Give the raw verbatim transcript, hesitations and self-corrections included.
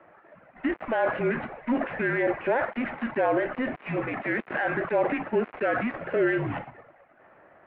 This method looks very attractive to talented geometers, and the topic was studied thoroughly.